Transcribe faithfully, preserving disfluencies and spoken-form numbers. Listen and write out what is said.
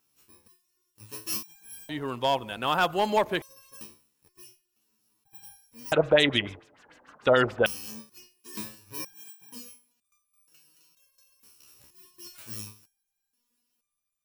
You who are involved in that. Now I have one more picture. I had a baby Thursday.